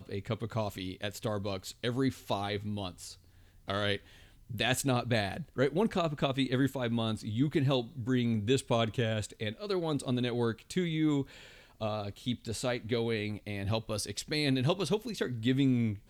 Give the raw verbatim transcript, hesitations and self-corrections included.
a cup of coffee at Starbucks every five months. All right. That's not bad, right? One cup of coffee every five months. You can help bring this podcast and other ones on the network to you, uh, keep the site going and help us expand and help us hopefully start giving